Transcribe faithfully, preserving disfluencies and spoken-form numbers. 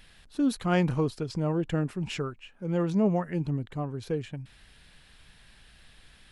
Sue's kind hostess now returned from church, and there was no more intimate conversation.